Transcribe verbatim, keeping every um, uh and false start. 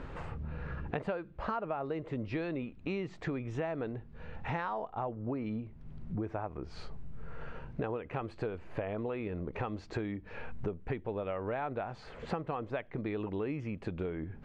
And so part of our Lenten journey is to examine how are we with others. Now when it comes to family and it comes to the people that are around us, sometimes that can be a little easy to do.